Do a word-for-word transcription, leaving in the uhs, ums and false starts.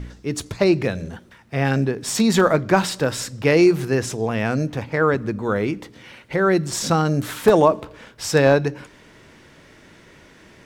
It's pagan. And Caesar Augustus gave this land to Herod the Great. Herod's son Philip said,